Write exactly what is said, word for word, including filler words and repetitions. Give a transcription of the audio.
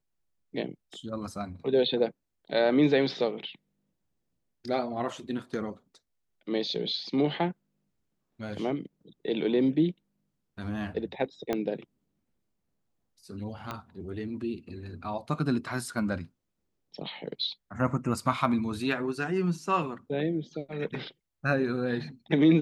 جامد. يلا سألني. خد يا باشا ده. آه مين زعيم الصغر؟ لا ما اعرفش، اديني اختيارات. ماشي يا باشا، سموحة، ماشي تمام، الأولمبي، تمام. الاتحاد السكندري. سموحة، الأولمبي، ال- أعتقد الاتحاد السكندري. صح يا باشا. عشان كنت بسمعها من المذيع وزعيم الصغر. زعيم الصغر. أيوه ماشي. مين